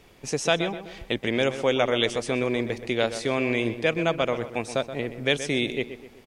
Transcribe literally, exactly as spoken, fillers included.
necesario. El primero fue la realización de una investigación interna para eh, ver si eh,